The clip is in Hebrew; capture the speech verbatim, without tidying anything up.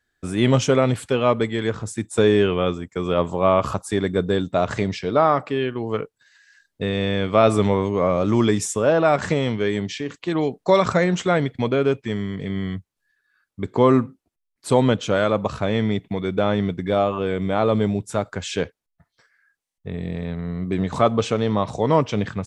אז אימא שלה נפטרה בגיל יחסית צעיר, ואז היא כזה עברה חצי לגדל את האחים שלה, כאילו, ו... ואז הם עלו לישראל האחים, והיא המשיך, כאילו, כל החיים שלה היא מתמודדת עם, עם... בכל צומת שהיה לה בחיים, היא התמודדה עם אתגר מעל הממוצע קשה. במיוחד בשנים האחרונות, שנכנס